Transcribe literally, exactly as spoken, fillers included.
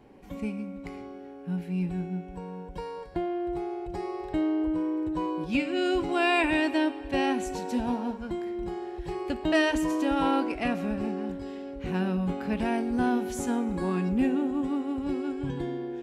think of you. You were the best dog, the best dog ever. How could I love someone new?